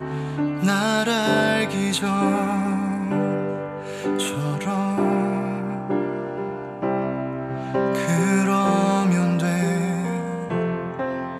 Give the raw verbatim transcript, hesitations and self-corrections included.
날 알기 전처럼 그러면 돼.